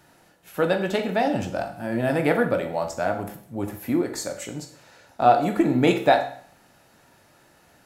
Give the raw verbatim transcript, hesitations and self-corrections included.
for them to take advantage of that. I mean, I think everybody wants that, with, with a few exceptions. Uh, you can make that